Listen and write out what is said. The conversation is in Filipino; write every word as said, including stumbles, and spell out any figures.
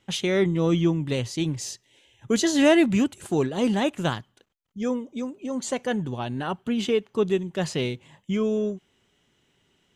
share nyo yung blessings. Which is very beautiful. I like that. Yung, yung, yung second one, na-appreciate ko din kasi yung